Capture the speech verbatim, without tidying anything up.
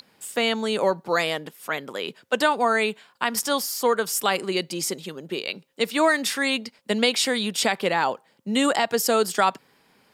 family or brand friendly. But don't worry, I'm still sort of slightly a decent human being. If you're intrigued, then make sure you check it out. New episodes drop